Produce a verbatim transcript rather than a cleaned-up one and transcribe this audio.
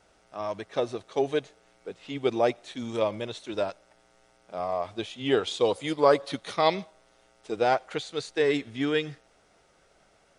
uh, because of COVID, but he would like to uh, minister that uh, this year. So if you'd like to come to that Christmas Day viewing,